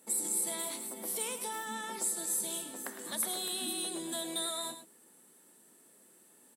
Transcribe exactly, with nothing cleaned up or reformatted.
ficar sozinho, mas ainda não.